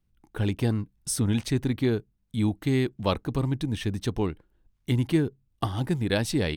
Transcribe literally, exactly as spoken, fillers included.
കളിക്കാൻ Sunil ഛേത്രിക്ക് UK. Work permit നിഷേധിച്ചപ്പോൾ എനിക്ക് ആകെ നിരാശയായി.